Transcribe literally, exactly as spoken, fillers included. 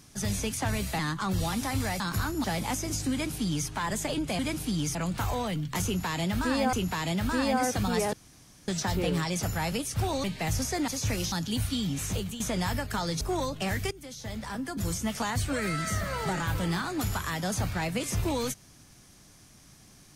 one thousand six hundred pa ang one-time rent uh, ang as in student fees para sa intern student fees karong taon. As in para naman, as in para naman sa mga estudyanteng hali sa private school with pesos sa registration monthly fees. Igdi sa Naga College School, air-conditioned ang gabus na classrooms. Barato na ang magpa-adult sa private schools